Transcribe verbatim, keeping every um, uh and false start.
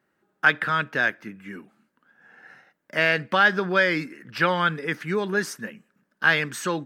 I contacted you. And by the way, John, if you're listening, I am so